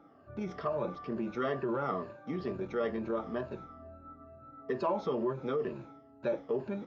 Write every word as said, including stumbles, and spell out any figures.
These columns can be dragged around using the drag and drop method. It's also worth noting that open